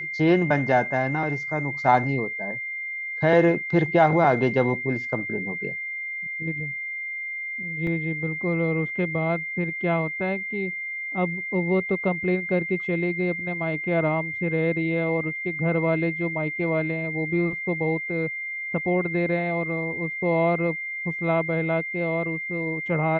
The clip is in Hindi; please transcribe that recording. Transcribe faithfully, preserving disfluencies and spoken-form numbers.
चेन बन जाता है ना, और इसका नुकसान ही होता है। खैर फिर क्या हुआ आगे जब वो पुलिस कंप्लेन हो गया? जी जी। जी जी बिल्कुल। और उसके बाद फिर क्या होता है कि अब वो तो कंप्लेन करके चली गई, अपने मायके आराम से रह रही है, और उसके घर वाले जो मायके वाले हैं वो भी उसको बहुत सपोर्ट दे रहे हैं, और उसको और फुसला बहला के और उसको चढ़ा